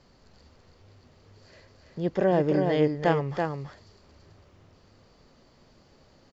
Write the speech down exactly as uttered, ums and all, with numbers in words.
неправильное там